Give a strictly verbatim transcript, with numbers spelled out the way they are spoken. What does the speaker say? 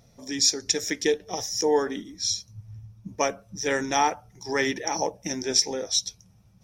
the certificate authorities, but they're not grayed out in this list.